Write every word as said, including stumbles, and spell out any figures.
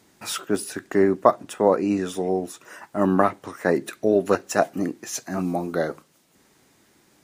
Ask us to go back to our easels and replicate all the techniques in one go.